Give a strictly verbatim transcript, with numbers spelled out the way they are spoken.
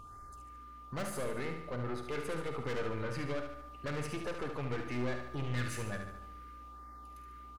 Más tarde, cuando los persas recuperaron la ciudad, la mezquita fue convertida en arsenal.